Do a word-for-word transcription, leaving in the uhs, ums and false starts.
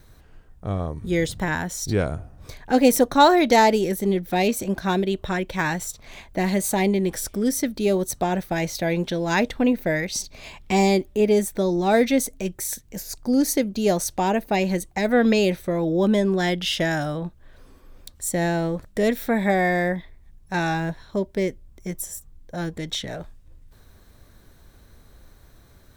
Um, Years past. Yeah. Okay, so Call Her Daddy is an advice and comedy podcast that has signed an exclusive deal with Spotify starting July twenty-first, and it is the largest ex- exclusive deal Spotify has ever made for a woman-led show. So good for her. Uh, hope it it's a good show.